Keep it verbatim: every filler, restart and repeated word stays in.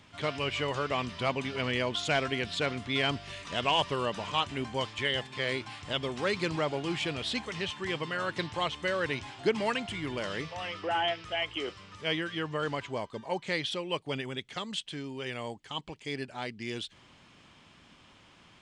Kudlow Show heard on W M A L Saturday at seven p.m. and author of a hot new book, J F K and the Reagan Revolution, A Secret History of American Prosperity. Good morning to you, Larry. Good morning, Brian. Thank you. Yeah, you're you're very much welcome. Okay, so look, when it when it comes to, you know, complicated ideas,